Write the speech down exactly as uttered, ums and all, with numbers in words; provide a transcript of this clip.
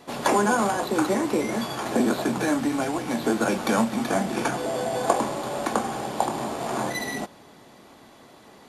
We're not allowed to interrogate her. Then you'll sit there and be my witness as I don't interrogate her.